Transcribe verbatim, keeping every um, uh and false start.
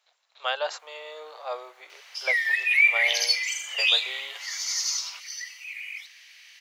My last meal, I will be like to eat with my family.